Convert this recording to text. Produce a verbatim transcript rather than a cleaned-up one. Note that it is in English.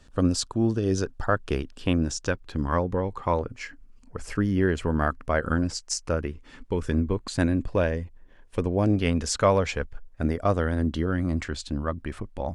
From the school days at Parkgate came the step to Marlborough College, where three years were marked by earnest study, both in books and in play, for the one gained a scholarship and the other an enduring interest in rugby football.